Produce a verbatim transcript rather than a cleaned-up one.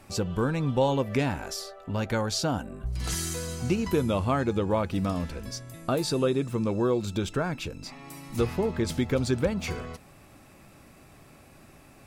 is a burning ball of gas like our sun. Deep in the heart of the Rocky Mountains, isolated from the world's distractions, the focus becomes adventure.